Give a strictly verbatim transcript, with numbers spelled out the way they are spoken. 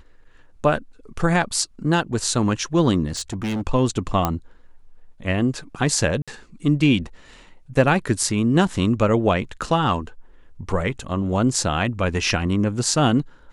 but perhaps not with so much willingness to be imposed upon. And I said, indeed, that I could see nothing but a white cloud, bright on one side by the shining of the sun,